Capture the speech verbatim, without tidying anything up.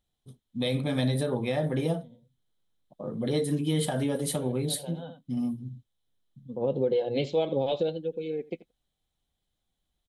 Bank में manager हो गया है, बढ़िया। और बढ़िया जिंदगी है, शादी वादी सब हो गई बढ़िया उसकी। है ना। हम्म। बहुत बढ़िया, निस्वार्थ भाव से वैसे जो कोई व्यक्ति